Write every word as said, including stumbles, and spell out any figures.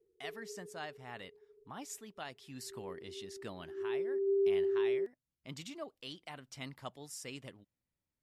Ever since I've had it, my sleep I Q score is just going higher and higher. And did you know eight out of ten couples say that